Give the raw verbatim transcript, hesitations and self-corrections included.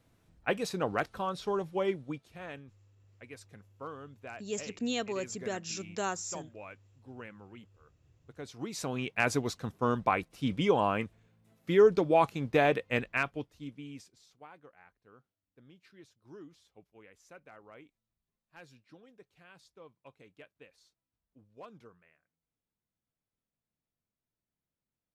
I guess in a retcon sort of way, we can, I guess, confirm that, Если б не было тебя, Джуда, сын. Grim Reaper. Because recently, as it was confirmed by T V Line, Fear the Walking Dead and Apple T V's swagger actor, Demetrius Gruce, hopefully I said that right, has joined the cast of, okay, get this, Wonder Man.